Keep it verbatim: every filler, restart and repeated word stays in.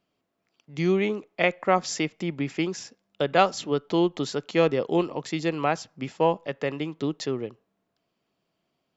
During aircraft safety briefings adults were told to secure their own oxygen masks before attending to children